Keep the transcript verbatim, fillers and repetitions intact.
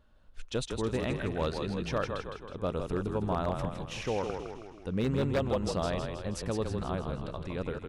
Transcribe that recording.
Just where the anchor was in the chart, about a third of a mile from its shore, the mainland on one side and Skeleton Island on the other.